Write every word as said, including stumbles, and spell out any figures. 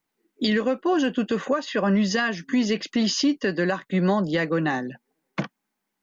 Il repose toutefois sur un usage plus explicite de l'argument diagonal.